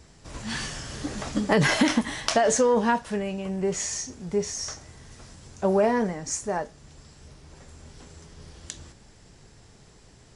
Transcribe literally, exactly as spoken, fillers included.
And that's all happening in this, this awareness that